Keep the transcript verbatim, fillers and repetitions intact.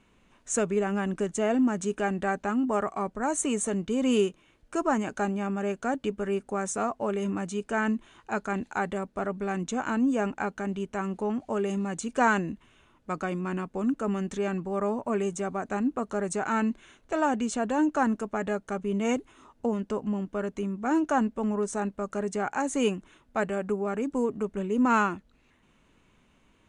Sebilangan kecil majikan datang beroperasi sendiri. Kebanyakannya mereka diberi kuasa oleh majikan, akan ada perbelanjaan yang akan ditanggung oleh majikan. Bagaimanapun, Kementerian Buruh oleh Jabatan Pekerjaan telah dicadangkan kepada Kabinet untuk mempertimbangkan pengurusan pekerja asing pada dua ribu dua puluh lima.